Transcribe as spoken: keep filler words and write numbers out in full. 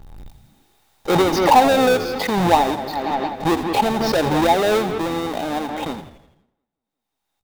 It is colorless to white with tints of yellow, green, and pink.